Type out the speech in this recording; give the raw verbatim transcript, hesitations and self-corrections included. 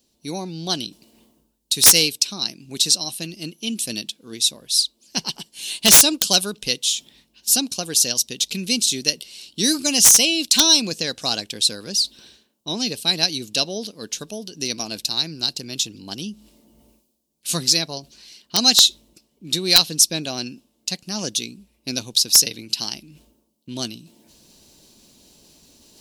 your money to save time, which is often an infinite resource. Has some clever pitch, some clever sales pitch convinced you that you're going to save time with their product or service, only to find out you've doubled or tripled the amount of time, not to mention money? For example, how much do we often spend on technology in the hopes of saving time, money?